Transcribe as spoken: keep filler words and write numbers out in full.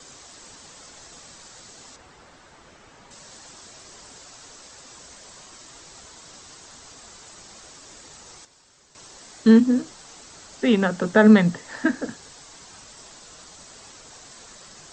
Ujú. Sí, no, totalmente.